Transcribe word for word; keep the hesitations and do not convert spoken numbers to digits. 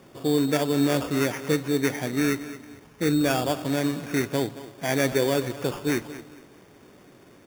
يقول بعض الناس يحتج بحديث إلا رقما في ثوب على جواز التصغير،